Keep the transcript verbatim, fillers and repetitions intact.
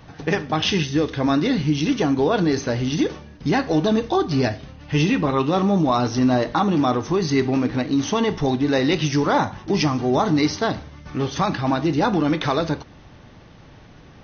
бахшиш зиёд командир ҳиҷрӣ ҷанговар неста. Ҳиҷрӣ як одами оддия. ҳиҷрӣ бародар мо муаззинаи амри маъруфҳои зебо мекунад. инсони покдилай леки ҷура ӯ ҷанговар неста. лутфан командир як бурами калата